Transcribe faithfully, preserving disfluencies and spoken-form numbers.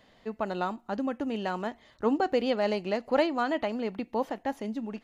பண்ணலாம். அது மட்டும் இல்லாமல் ரொம்ப பெரிய வேலைகளை குறைவான டைமில் எப்படி பர்ஃபெக்டாக செஞ்சு முடிக்க